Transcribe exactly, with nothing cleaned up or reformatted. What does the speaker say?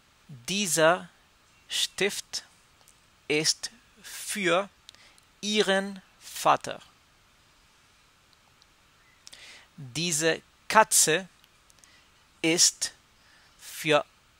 Dieser Stift ist für Ihren Vater. Diese Katze ist für